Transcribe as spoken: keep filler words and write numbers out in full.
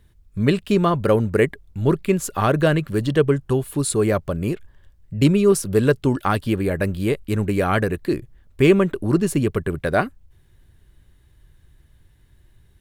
Milky மா brown bread, Murginns organic vegetable tofu soya paneer, Timios வெல்லத் தூள் ஆகியவை அடங்கிய என்னுடைய ஆர்டருக்கு பேமெண்ட் உறுதிசெய்யப்பட்டு விட்டதா?